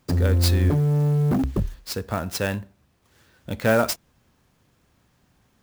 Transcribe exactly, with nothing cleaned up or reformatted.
to go to, say, pattern ten. Okay, that's